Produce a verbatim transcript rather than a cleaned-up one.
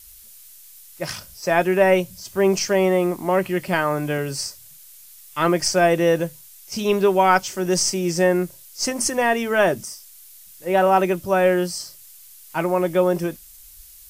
Saturday, spring training, mark your calendars. I'm excited. Team to watch for this season, Cincinnati Reds. They got a lot of good players. I don't want to go into it